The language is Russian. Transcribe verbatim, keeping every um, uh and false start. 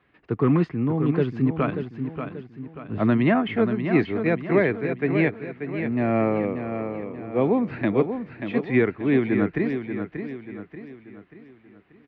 Такой мысли, но мне кажется неправильно. А на меня вообще это действует. Я открываю, это не голубь, вот четверг выявлено триста.